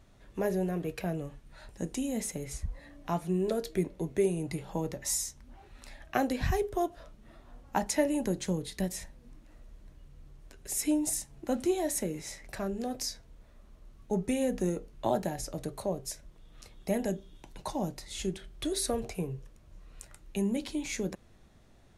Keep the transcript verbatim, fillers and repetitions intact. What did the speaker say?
Mazi Nnamdi Kanu, the D S S have not been obeying the orders. And the I P O B are telling the judge that since the D S S cannot obey the orders of the court, then the court should do something in making sure that